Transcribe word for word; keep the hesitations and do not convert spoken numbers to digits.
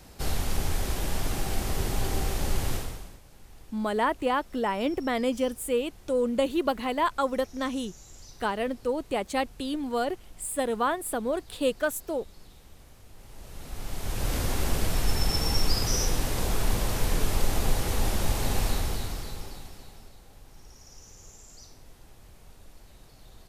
मला त्या क्लायंट मॅनेजरचे तोंडही बघायला आवडत नाही, कारण तो त्याच्या टीमवर सर्वांसमोर खेकसतो.